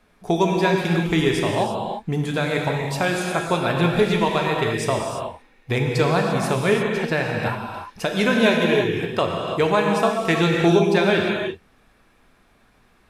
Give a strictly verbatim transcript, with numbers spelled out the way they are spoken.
고검장 긴급회의에서 민주당의 검찰 수사권 완전 폐지 법안에 대해서 냉정한 이성을 찾아야 한다. 자, 이런 이야기를 했던 여환석 대전 고검장을